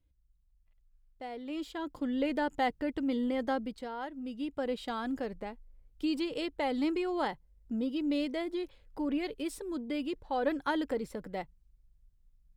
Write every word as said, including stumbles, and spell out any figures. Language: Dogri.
पैह्लें शा खु'ल्ले दा पैकट मिलने दा बिचार मिगी परेशान करदा ऐ की जे एह् पैह्लें बी होआ ऐ, मिगी मेद ऐ जे कूरियर इस मुद्दे गी फौरन हल्ल करी सकदा ऐ।